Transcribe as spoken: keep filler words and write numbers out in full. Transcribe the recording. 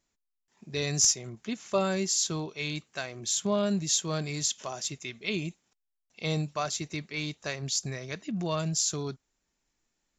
Then simplify. So eight times one, this one is positive eight. And positive eight times negative one, so